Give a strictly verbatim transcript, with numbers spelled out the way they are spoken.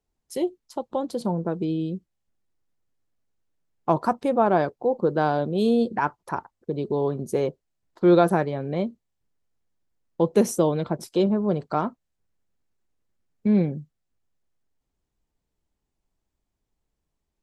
지? 첫 번째 정답이 어 카피바라였고 그 다음이 낙타 그리고 이제 불가사리였네. 어땠어? 오늘 같이 게임 해보니까. 음.